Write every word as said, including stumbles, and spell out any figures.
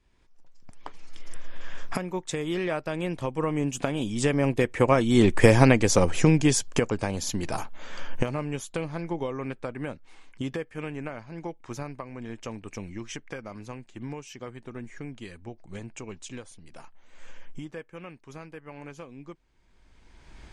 한국 제일 야당인 더불어민주당의 이재명 대표가 이일 괴한에게서 흉기 습격을 당했습니다. 연합뉴스 등 한국 언론에 따르면 이 대표는 이날 한국 부산 방문 일정 도중 육십 대 남성 김모 씨가 휘두른 흉기에 목 왼쪽을 찔렸습니다. 이 대표는 부산대병원에서 응급